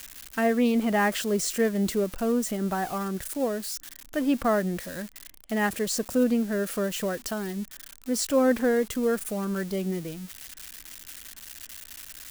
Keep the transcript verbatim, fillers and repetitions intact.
Irene had actually striven to oppose him by armed force, but he pardoned her, and after secluding her for a short time, restored her to her former dignity.